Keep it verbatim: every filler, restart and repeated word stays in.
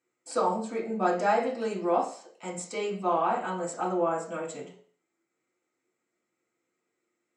Songs written by David Lee Roth and Steve Vai unless otherwise noted.